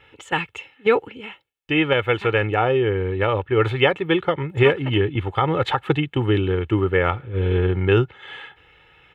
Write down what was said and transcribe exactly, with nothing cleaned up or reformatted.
sagt. Jo, ja. Det er i hvert fald sådan, jeg, øh, jeg oplever det. Så hjertelig velkommen her i, i programmet, og tak fordi du vil, du vil være øh, med.